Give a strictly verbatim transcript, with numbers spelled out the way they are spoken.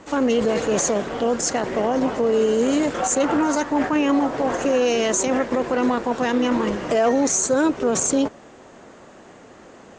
Família que são todos católicos e sempre nós acompanhamos, porque sempre procuramos acompanhar minha mãe. É um santo assim